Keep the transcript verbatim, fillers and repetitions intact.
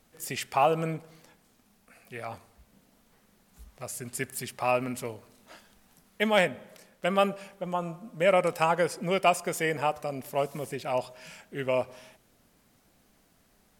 siebzig Palmen, ja, was sind siebzig Palmen so? Immerhin, wenn man, wenn man mehrere Tage nur das gesehen hat, dann freut man sich auch über